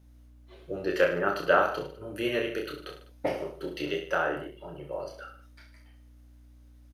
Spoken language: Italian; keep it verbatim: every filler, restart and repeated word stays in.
Un determinato dato non viene ripetuto con tutti i dettagli ogni volta.